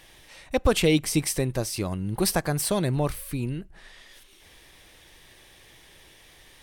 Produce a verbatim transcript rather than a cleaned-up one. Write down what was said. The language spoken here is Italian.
E poi c'è X X Tentacion. In questa canzone Morphine